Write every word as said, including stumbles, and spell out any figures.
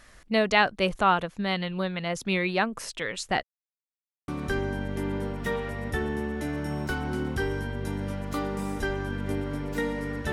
No doubt they thought of men and women as mere youngsters that